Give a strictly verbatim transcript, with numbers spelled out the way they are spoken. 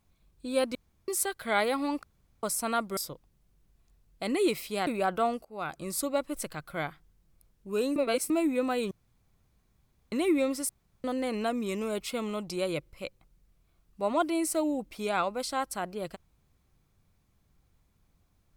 Yɛde nsakraeɛ ho nkra wɔ Sanabrɛ so. Ɛnnɛ yɛ fie a wia dɔnko a nsuo bɛpete kakra. Wei nti ma wiem ayɛ. Ɛnnɛ wiem sisi no ne nna mmienu atwam no deɛ yɛ pɛ. Bɔ mmɔden sɛ wo pie a wobɛhyɛ atade a